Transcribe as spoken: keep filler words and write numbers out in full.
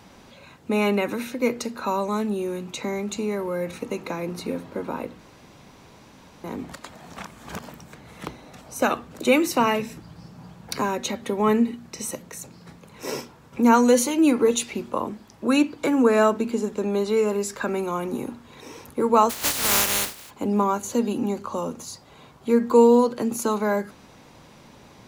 May I never forget to call on you and turn to your word for the guidance you have provided. Amen. So, James five, uh, chapter one to six. Now listen, you rich people. Weep and wail because of the misery that is coming on you. Your wealth is rotted, and moths have eaten your clothes. Your gold and silver are